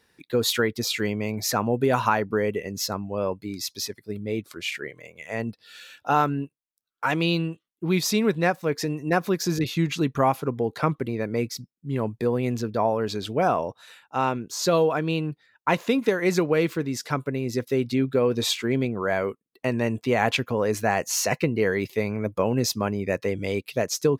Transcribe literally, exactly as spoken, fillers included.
go straight to streaming. Some will be a hybrid, and some will be specifically made for streaming. And um, I mean, we've seen with Netflix, and Netflix is a hugely profitable company that makes, you know, billions of dollars as well. Um, so, I mean, I think there is a way for these companies, if they do go the streaming route, and then theatrical is that secondary thing, the bonus money that they make, that still